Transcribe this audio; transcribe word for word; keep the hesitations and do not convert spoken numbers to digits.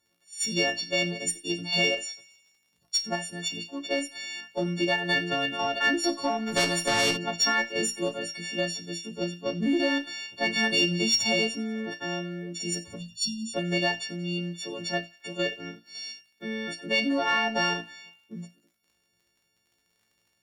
Hier, wenn es eben hilft. Was natürlich gut ist, um wieder an einem neuen Ort anzukommen. Wenn es dann noch Tag ist, du hast das Gefühl, dass du bist super, super müde, dann kann eben Licht helfen, um diese Produktion von Melatonin zu unterdrücken. Wenn du aber